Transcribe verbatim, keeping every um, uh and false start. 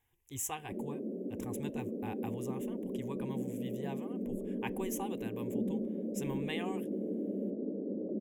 il sert à quoi? À transmettre à, à, à vos enfants pour qu'ils voient comment vous viviez avant? Pour, à quoi il sert votre album photo? C'est mon meilleur...